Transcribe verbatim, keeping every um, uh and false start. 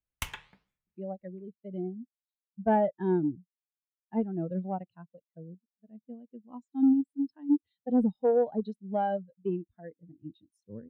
feel like I really fit in. But um, I don't know. There's a lot of Catholic code that I feel like is lost on me sometimes. But as a whole, I just love being part of an ancient story.